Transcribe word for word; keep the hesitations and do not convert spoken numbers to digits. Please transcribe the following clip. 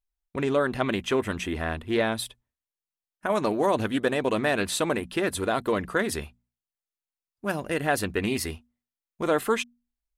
When he learned how many children she had, he asked, "How in the world have you been able to manage so many kids without going crazy?" "Well, it hasn't been easy. With our first